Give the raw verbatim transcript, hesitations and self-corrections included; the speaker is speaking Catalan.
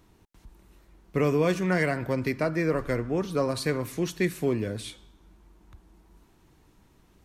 Produeix una gran quantitat d'hidrocarburs de la seva fusta i fulles.